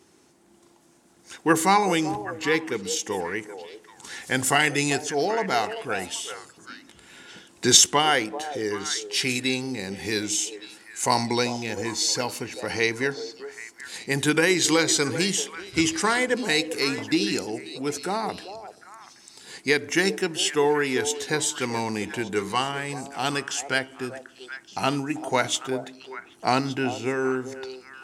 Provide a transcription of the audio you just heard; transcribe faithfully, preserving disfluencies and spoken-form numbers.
We're following Jacob's story and finding it's all about grace. Despite his cheating and his fumbling and his selfish behavior, in today's lesson, he's, he's trying to make a deal with God. Yet Jacob's story is testimony to divine, unexpected, unrequested, undeserved